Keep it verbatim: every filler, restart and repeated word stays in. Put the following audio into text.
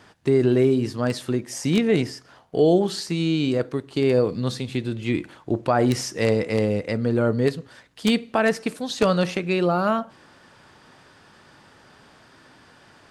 ter leis mais flexíveis, ou se é porque, no sentido de o país é, é, é melhor mesmo, que parece que funciona. Eu cheguei lá,